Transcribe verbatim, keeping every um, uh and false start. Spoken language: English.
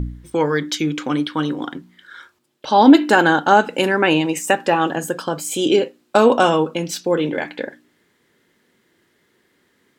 forward to twenty twenty-one. Paul McDonough of Inter Miami stepped down as the club's C O O and sporting director.